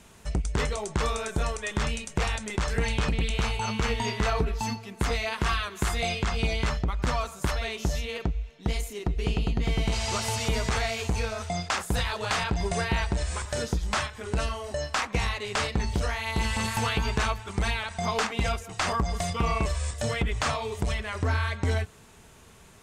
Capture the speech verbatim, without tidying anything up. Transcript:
Big old buzz on the lead got me dreaming. I'm really loaded, you can tell how I'm singing. My car's a spaceship, let's hit beanin'. Garcia Vega, a sour apple rap. My kush is my cologne, I got it in the trap. Swinging off the map, hold me up some purple stuff. Twenty toes when I ride, girl.